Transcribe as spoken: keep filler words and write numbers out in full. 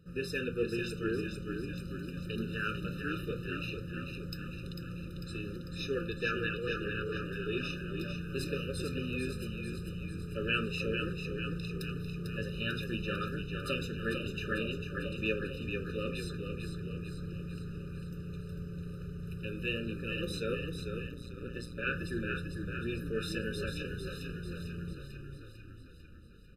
This end of it is through, and you have a three foot leash. So you shorten it down that way, down that way, leash. This can also be used around the shoulder as a hands-free jogger. It's also great in training to be able to keep your gloves. And then you can also put this back through that reinforced center section.